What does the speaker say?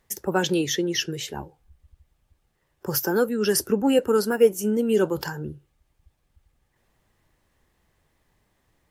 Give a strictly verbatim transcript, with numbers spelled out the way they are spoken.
jest poważniejszy niż myślał. Postanowił, że spróbuje porozmawiać z innymi robotami.